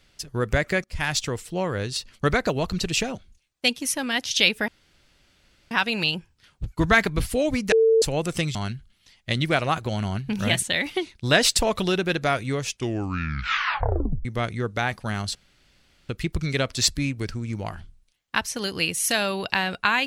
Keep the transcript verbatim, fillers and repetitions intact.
Rebecca Castro Flores. Rebecca, welcome to the show. Thank you so much, Jay, for having me. Rebecca, before we dive into all the things on, and you've got a lot going on, right? Yes, sir. Let's talk a little bit about your story, about your background, so people can get up to speed with who you are. Absolutely. So um, I